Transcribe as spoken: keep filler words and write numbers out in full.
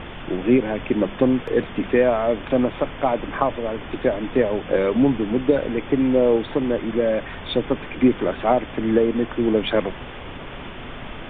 وغيرها كما الطن ارتفاع. التنسق قاعد محافظ على الارتفاع نتاعو منذ مده، لكن وصلنا الى شطط كبير في الاسعار في الايامات الاولى من شهر